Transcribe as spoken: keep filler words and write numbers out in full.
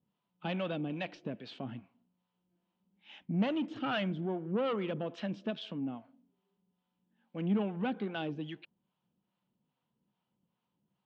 I know that my next step is fine. Many times we're worried about ten steps from now when you don't recognize that you